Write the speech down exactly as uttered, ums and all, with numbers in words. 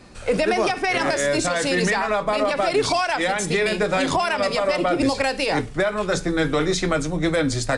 Ε, δεν λοιπόν, με ενδιαφέρει αν θα συζητήσει ο ΣΥΡΙΖΑ. Με ενδιαφέρει η χώρα αυτή τη στιγμή. Η χώρα με ενδιαφέρει και η δημοκρατία. Παίρνοντας την εντολή σχηματισμού κυβέρνησης.